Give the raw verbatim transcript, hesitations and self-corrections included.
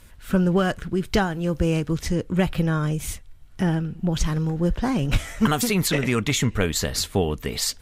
from the work that we've done, you'll be able to recognise um, what animal we're playing. And I've seen some of the audition process for this.